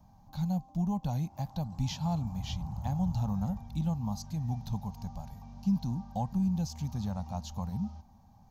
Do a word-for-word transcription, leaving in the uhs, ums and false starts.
খানা পুরোটাই একটা বিশাল মেশিন, এমন ধারণা ইলন মাস্ককে মুগ্ধ করতে পারে। কিন্তু অটো ইন্ডাস্ট্রিতে যারা কাজ করেন